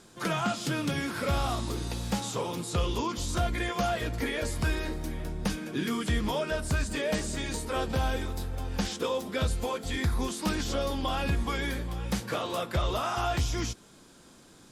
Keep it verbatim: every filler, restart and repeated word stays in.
Украшены храмы, солнце луч согревает кресты. Люди молятся здесь и страдают, чтоб Господь их услышал мольбы. Колокола ощущают.